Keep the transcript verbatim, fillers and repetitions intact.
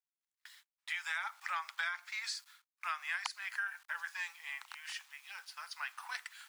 Do that, put on the back piece, put on the ice maker, everything, and you should be good. So that's my quick